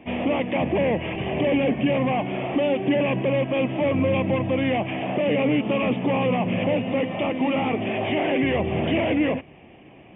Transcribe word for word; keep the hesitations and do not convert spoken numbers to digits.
La capó con la izquierda, metió la pelota al fondo de la portería, pegadita a la escuadra, espectacular, genio, genio.